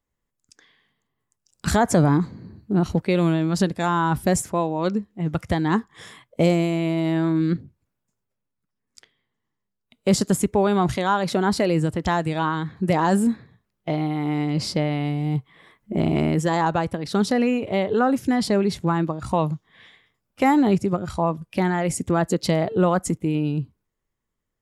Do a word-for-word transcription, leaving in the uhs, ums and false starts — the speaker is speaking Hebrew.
אחרי הצבא, אנחנו כאילו, מה שנקרא fast forward, בקטנה, יש את הסיפור עם המחירה הראשונה שלי, זאת הייתה הדירה דאז, שזה היה הבית הראשון שלי, לא לפני שהיו לי שבועיים ברחוב. כן, הייתי ברחוב, כן, היה לי סיטואציות שלא רציתי